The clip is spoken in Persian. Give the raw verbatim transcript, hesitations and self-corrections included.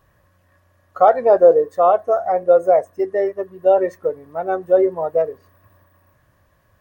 کاری نداره، چهار تا اندازه ست، یه دقیقه بیدارش کنین، منم جای مادرش.